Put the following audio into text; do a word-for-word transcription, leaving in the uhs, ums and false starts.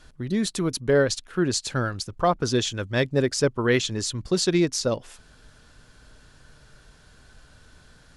Reduced to its barest, crudest terms, the proposition of magnetic separation is simplicity itself.